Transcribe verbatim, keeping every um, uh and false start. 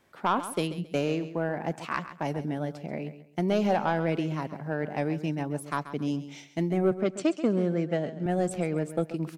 crossing, they were attacked by the military, and they had already had heard everything that was happening, and they were particularly, the military was looking